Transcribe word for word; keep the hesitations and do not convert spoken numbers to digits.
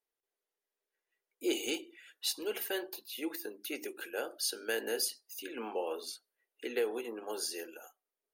Ihi, snulfant-d yiwet n tiddukkla semman-as Tilmmuẓ, i lawin n Mozilla.